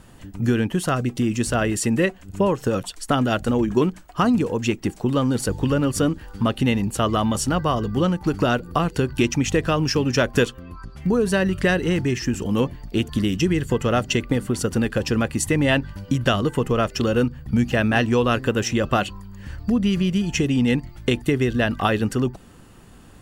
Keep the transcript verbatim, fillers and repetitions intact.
Görüntü sabitleyici sayesinde four thirds standartına uygun hangi objektif kullanılırsa kullanılsın, makinenin sallanmasına bağlı bulanıklıklar artık geçmişte kalmış olacaktır. Bu özellikler E beş yüz on'u etkileyici bir fotoğraf çekme fırsatını kaçırmak istemeyen iddialı fotoğrafçıların mükemmel yol arkadaşı yapar. Bu D V D içeriğinin ekte verilen ayrıntılı